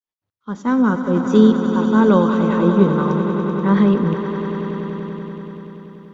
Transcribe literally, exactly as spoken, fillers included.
學生話佢知百花路係喺元朗，但係唔